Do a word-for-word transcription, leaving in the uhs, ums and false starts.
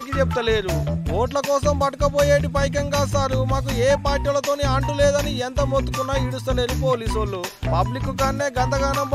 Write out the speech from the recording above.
చెప్తలేరు. ఓట్ల కోసం పట్టుకపోయేటి పైకం కాస్తారు. మాకు ఏ పార్టీలతోని అంటు లేదని ఎంత మొత్తుకున్నా ఇడుస్తలేరు పోలీసు వాళ్ళు. పబ్లిక్ కన్నే గంతగానం